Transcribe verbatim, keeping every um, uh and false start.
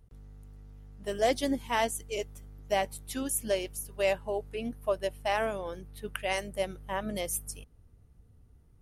The legend has it that two slaves were hoping for the pharaoh to grant them amnesty.